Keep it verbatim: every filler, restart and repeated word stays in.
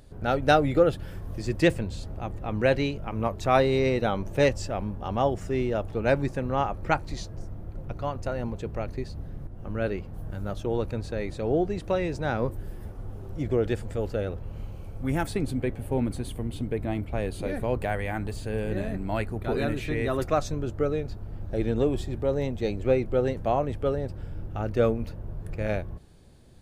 Now, now you got to. There's a difference. I've, I'm ready. I'm not tired. I'm fit. I'm, I'm healthy. I've done everything right. I've practiced. I can't tell you how much I've practiced. I'm ready, and that's all I can say. So all these players now, you've got a different Phil Taylor. We have seen some big performances from some big name players so yeah. far. Gary Anderson yeah. and Michael putting in a shift. Yalla Glasson was brilliant. Aidan Lewis is brilliant. James Wade's brilliant. Barney's brilliant. I don't care.